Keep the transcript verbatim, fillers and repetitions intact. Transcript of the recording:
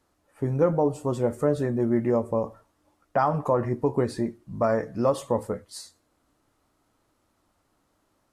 Fingerbobs was referenced in the video of "A Town Called Hypocrisy" by Lostprophets.